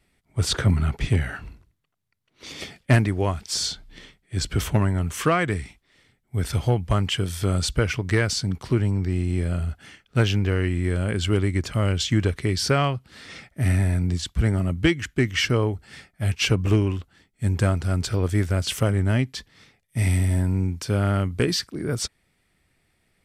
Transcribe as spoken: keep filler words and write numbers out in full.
what's coming up here. Andy Watts is performing on Friday with a whole bunch of uh, special guests, including the uh, legendary uh, Israeli guitarist Yuda Keisar, and he's putting on a big, big show at Shablul in downtown Tel Aviv. That's Friday night, and uh, basically that's